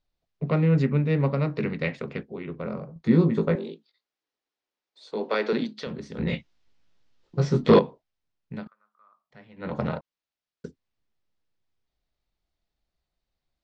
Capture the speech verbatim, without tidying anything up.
お金は自分で賄ってるみたいな人結構いるから、土曜日とかに、そう、バイトで行っちゃうんですよね。そうすると、なかなか大変なのかな。